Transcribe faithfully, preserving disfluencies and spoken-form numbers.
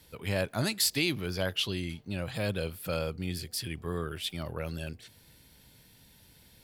that we had. I think Steve was actually, you know, head of uh, Music City Brewers, you know, around then.